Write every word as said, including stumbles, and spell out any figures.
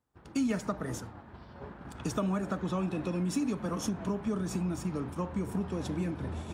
y ya está presa. Esta mujer está acusada de intento de homicidio, pero su propio recién nacido, el propio fruto de su vientre,